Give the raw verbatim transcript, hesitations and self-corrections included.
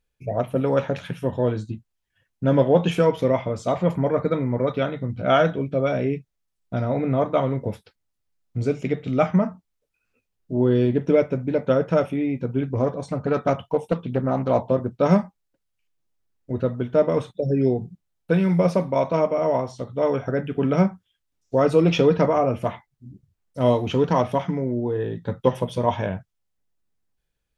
عارفه اللي هو الحاجات الخفيفه خالص دي. انا ما غوطتش فيها بصراحه، بس عارفه في مره كده من المرات يعني كنت قاعد قلت بقى ايه، انا هقوم النهارده اعمل لهم كفته. نزلت جبت اللحمه، وجبت بقى التتبيله بتاعتها، في تتبيله بهارات اصلا كده بتاعت الكفته بتتجمع عند العطار، جبتها وتبلتها بقى وسبتها يوم. تاني يوم بقى صبعتها بقى وعصقتها والحاجات دي كلها، وعايز اقول لك شويتها بقى على الفحم. اه وشويتها على الفحم وكانت تحفه بصراحه يعني.